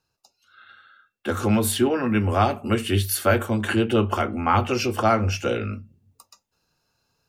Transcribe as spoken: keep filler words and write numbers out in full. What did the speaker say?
Der Kommission und dem Rat möchte ich zwei konkrete, pragmatische Fragen stellen.